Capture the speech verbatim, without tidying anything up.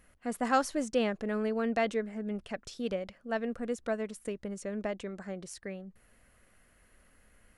As the house was damp and only one bedroom had been kept heated, Levin put his brother to sleep in his own bedroom behind a screen.